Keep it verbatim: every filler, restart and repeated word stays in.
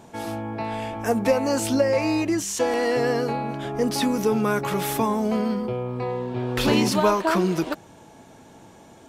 And then this lady said into the microphone, please welcome the